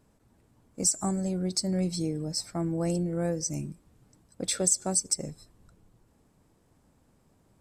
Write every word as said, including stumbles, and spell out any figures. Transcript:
His only written review was from Wayne Rosing, which was positive.